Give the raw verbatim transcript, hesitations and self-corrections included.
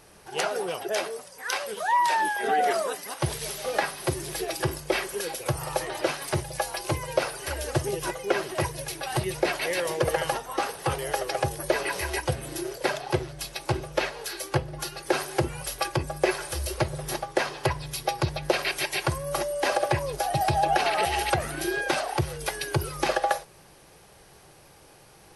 Yeah, we will. Here we go. He has got air all around. Got air around.